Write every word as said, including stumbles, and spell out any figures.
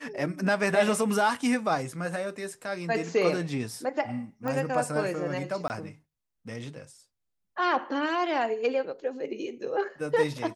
É, na verdade, nós É, somos arquirrivais, mas aí eu tenho esse carinho pode dele por causa ser. disso. Mas é, Hum, mas é Mas no aquela personagem coisa, né? favorito é o Tipo, Barney. Dez de dez. ah, para! Ele é o meu preferido. Não tem jeito.